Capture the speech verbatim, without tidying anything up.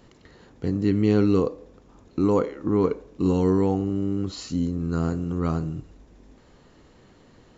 Bendemeer Road Lloyd Road Lorong Sinaran